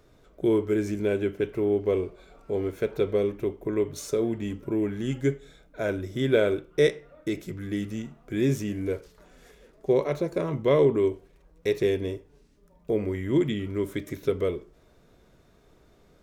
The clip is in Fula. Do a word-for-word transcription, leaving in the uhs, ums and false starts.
ko Brésil najo pettowo bal omo fetta bal to club Saudi Pro League Al Hilal e équipe leydi Brésil. Ko attaquant bawɗo etene omo yodi no fettirta bal.